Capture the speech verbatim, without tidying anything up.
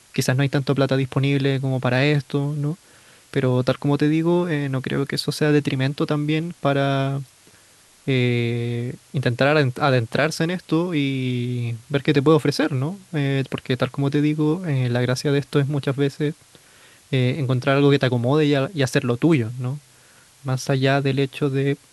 quizás no hay tanta plata disponible como para esto, ¿no? Pero tal como te digo, eh, no creo que eso sea detrimento también para eh, intentar adentrarse en esto y ver qué te puede ofrecer, ¿no? Eh, porque tal como te digo, eh, la gracia de esto es muchas veces eh, encontrar algo que te acomode y, a, y hacerlo tuyo, ¿no? Más allá del hecho de